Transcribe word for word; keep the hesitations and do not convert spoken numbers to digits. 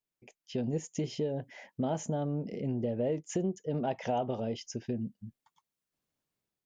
Protektionistische Maßnahmen in der Welt sind im Agrarbereich zu finden.